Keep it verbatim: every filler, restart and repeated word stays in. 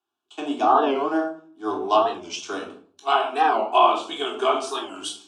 Kenny Galladay owner, you're loving this trade. All right, now, uh, speaking of gunslingers,